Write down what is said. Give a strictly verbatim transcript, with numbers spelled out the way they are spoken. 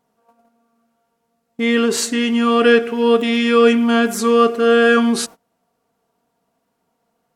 Il Signore tuo Dio in mezzo a te è un